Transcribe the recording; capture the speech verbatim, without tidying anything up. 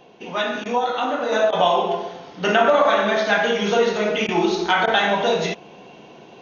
when you are unaware about the number of elements that the user is going to use at the time of the execution.